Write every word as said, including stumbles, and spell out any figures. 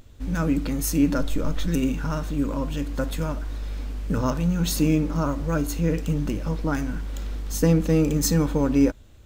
Now you can see that you actually have your object that you have you have in your scene are right here in the outliner. Same thing in Cinema four D.